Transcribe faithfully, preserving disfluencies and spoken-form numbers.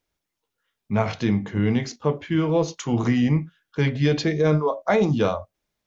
Nach dem Königspapyrus Turin regierte er nur ein Jahr.